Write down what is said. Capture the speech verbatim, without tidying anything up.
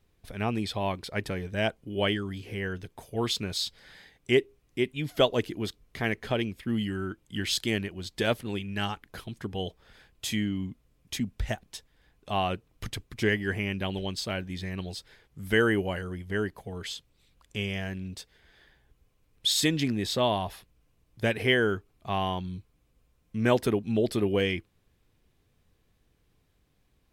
And on these hogs, I tell you, that wiry hair, the coarseness, it it you felt like it was kind of cutting through your, your skin. It was definitely not comfortable to to pet, uh, to drag your hand down the one side of these animals. Very wiry, very coarse. And singeing this off, that hair um, melted, molted away